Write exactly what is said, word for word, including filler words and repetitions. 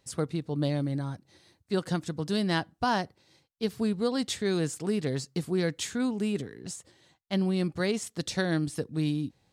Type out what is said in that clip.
It's where people may or may not feel comfortable doing that. But if we really true as leaders, if we are true leaders and we embrace the terms that we